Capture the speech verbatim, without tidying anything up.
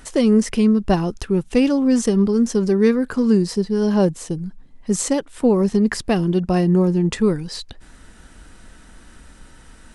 Things came about through a fatal resemblance of the river Calusa to the Hudson, as set forth and expounded by a northern tourist.